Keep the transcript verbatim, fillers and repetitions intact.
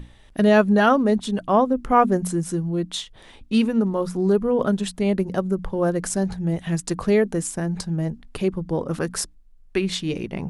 And I have now mentioned all the provinces in which even the most liberal understanding of the poetic sentiment has declared this sentiment capable of expatiating.